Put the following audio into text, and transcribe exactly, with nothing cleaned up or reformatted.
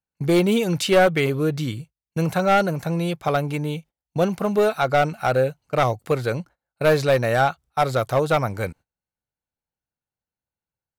बेनि ओंथिया बेबो दि नोंथाङा नोंथांनि फालांगिनि मोनफ्रोमबो आगान आरो ग्राहकफोरजों रायज्लायनाया आरजाथाव जानांगोन।